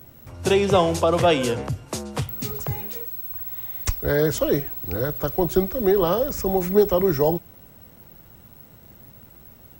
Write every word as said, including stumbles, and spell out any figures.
três a um para o Bahia. É isso aí, né? Tá acontecendo também lá, são movimentados os jogos.